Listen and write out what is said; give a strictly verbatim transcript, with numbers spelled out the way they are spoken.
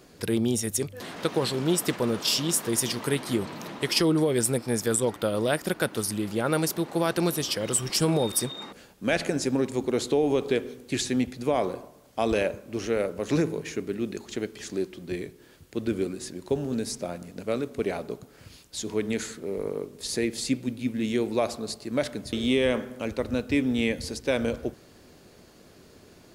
три місяці. Також у місті понад шість тисяч укриттів. Якщо у Львові зникне зв'язок та електрика, то з львів'янами спілкуватимуться через гучномовці. Мешканці можуть використовувати ті ж самі підвали, але дуже важливо, щоб люди хоча б пішли туди, подивилися, в якому вони стані, навели порядок. Сьогодні ж всі, всі будівлі є у власності мешканців. Є альтернативні системи